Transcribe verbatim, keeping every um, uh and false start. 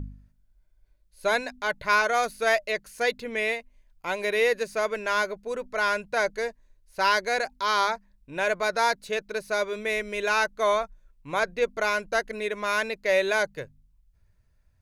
सन् अठारह सय एकसठिमे अङ्ग्रेजसब नागपुर प्रान्तक सागर आ नर्बदा क्षेत्रसबमे मिला कऽ मध्य प्रान्तक निर्माण कयलक।